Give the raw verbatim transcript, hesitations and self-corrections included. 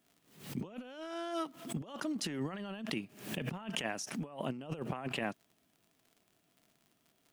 What up? Welcome to Running on Empty, a podcast. Well, another podcast.